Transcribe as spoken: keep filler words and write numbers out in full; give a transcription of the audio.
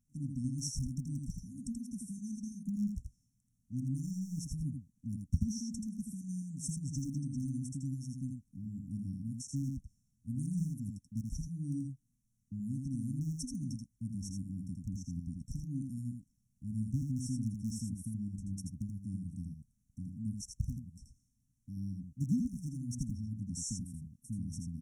And to be honest, trying to be a part of the family group. And now he's trying to like, push you towards the family, and so is J J, J the rest of you guys have been uh, in the next group. And now you have like the Kyrie, or Anthony, I mean, sometimes I guess I don't get pushed on, but the Kyrie out, and I think we'll see like this sort of falling towards the back end of that, that next part. Um, the group I think was kind of hard to decipher for us on